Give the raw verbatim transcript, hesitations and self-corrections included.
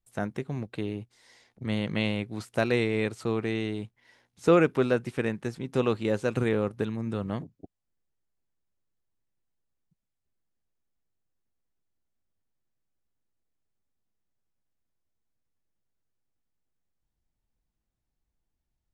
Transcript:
bastante, como que me, me gusta leer sobre, sobre pues las diferentes mitologías alrededor del mundo, ¿no?